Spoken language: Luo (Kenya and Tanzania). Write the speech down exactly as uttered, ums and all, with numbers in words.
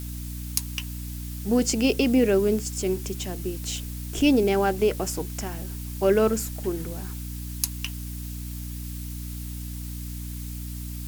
Buchgi ibiro winj chieng' tich abich. Kiny ne wadhi osuptal. Olor skundwa.